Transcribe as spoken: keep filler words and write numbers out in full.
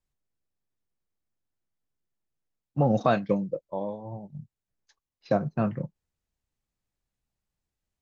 梦幻中的哦，想象中